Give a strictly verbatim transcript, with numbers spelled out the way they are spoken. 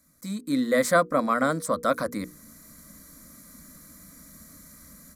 ती इल्ल्याशा प्रमाणांत स्वता खातीर.